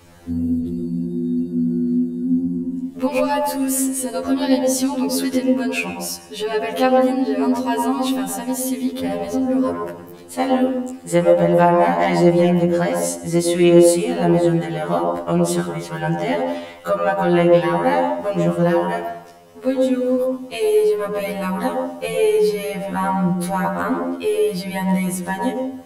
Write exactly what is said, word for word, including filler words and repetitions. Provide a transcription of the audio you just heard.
Bonjour à tous, c'est notre première émission, donc souhaitez-nous bonne chance. Je m'appelle Caroline, j'ai vingt-trois ans et je fais un service civique à la Maison de l'Europe. Salut, je m'appelle Vanna et je viens de Grèce. Je suis aussi à la Maison de l'Europe, en service volontaire, comme ma collègue Laura. Bonjour Laura. Bonjour, et je m'appelle Laura et j'ai vingt-trois ans et je viens d'Espagne.